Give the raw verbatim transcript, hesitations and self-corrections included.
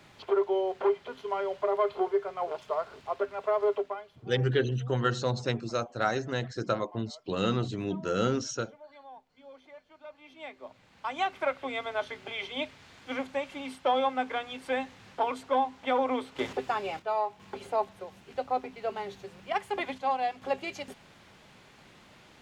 z którego politycy mają prawa człowieka na ustach, a tak naprawdę to państwo... Lembro que a gente conversou uns tempos atrás, né, que você estava com uns planos de mudança. Mówią o miłosierdziu dla bliźniego. A jak traktujemy naszych bliźnich, którzy w tej chwili stoją na granicy polsko-białoruskiej? Pytanie do pisowców, i do kobiet, i do mężczyzn. Jak sobie wieczorem klepiecie